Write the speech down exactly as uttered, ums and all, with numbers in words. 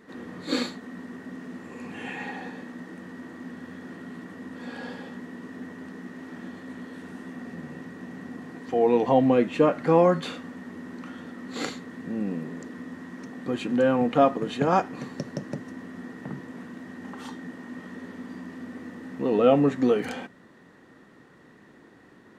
Four little homemade shot cards. Mm. Push them down on top of the shot. Little Elmer's glue.